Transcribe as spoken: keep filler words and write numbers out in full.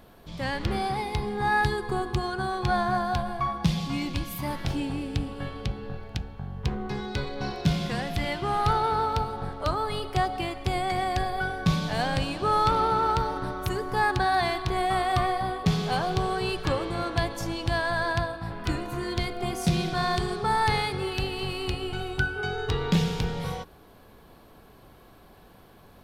ためらう心は指先、風を追いかけて愛を捕まえて、青いこの街が崩れてしまう前に